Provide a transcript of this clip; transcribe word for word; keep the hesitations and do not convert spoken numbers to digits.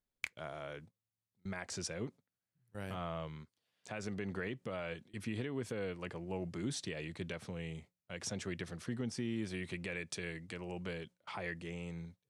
uh, maxes out. Right. Um, it hasn't been great, but if you hit it with a like a low boost, yeah, you could definitely accentuate different frequencies, or you could get it to get a little bit higher gain